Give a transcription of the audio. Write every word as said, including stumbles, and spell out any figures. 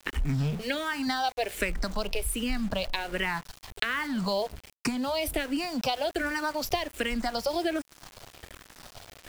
Uh-huh. No hay nada perfecto porque siempre habrá algo que no está bien, que al otro no le va a gustar frente a los ojos de los...